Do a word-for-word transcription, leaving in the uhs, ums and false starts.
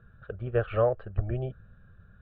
divergente du muni.